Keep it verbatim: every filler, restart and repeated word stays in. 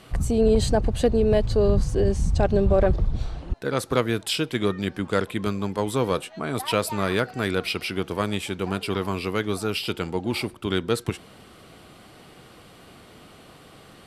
niż na poprzednim meczu z, z Czarnym Borem. Teraz prawie trzy tygodnie piłkarki będą pauzować, mając czas na jak najlepsze przygotowanie się do meczu rewanżowego ze Szczytem Boguszów, który bezpośrednio